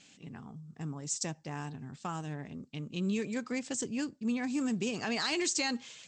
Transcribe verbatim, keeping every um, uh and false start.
you know, Emily's stepdad and her father, and and, and your, your grief is that you, I mean, you're a human being. I mean, I understand